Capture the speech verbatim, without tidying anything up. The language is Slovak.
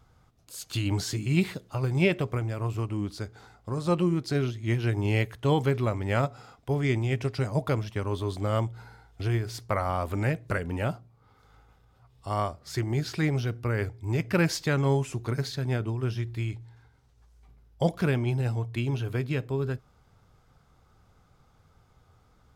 Ctím si ich, ale nie je to pre mňa rozhodujúce. Rozhodujúce je, že niekto vedľa mňa povie niečo, čo ja okamžite rozoznám, že je správne pre mňa. A si myslím, že pre nekresťanov sú kresťania dôležití okrem iného tým, že vedia povedať